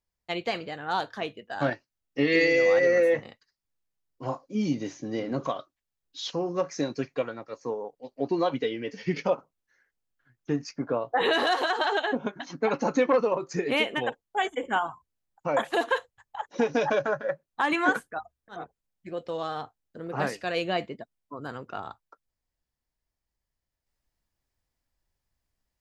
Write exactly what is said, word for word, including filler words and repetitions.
なりたいみたいなのは書いてたっていうのはありますね。えー、あ、いいですね。なんか、小学生の時からなんかそう、大人びた夢というか、建築家。なんか建物って結構。え、なんか、大勢さん。はい。ありますか？仕事は、その昔から描いてたものなのか。